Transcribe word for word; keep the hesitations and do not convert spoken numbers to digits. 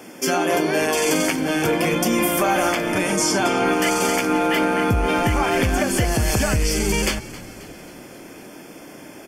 Pensare a lei, perché ti farà pensare.